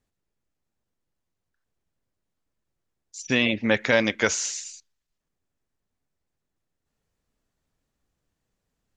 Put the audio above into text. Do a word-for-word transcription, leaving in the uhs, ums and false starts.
Sim, mecânica.